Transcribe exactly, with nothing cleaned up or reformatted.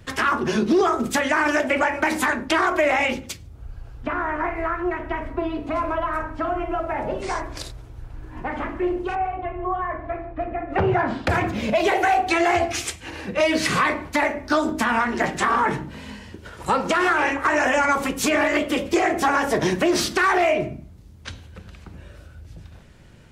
Nur zu lernen, wie man Messer und Gabel hält. Jahrelang hat das Militär meine Aktionen nur behindert. Es hat mich jeden nur gegen Widerstand in den Weg gelegt. Ich hätte gut daran getan, von Jahren alle höheren Offiziere liquidieren zu lassen, wie Stalin.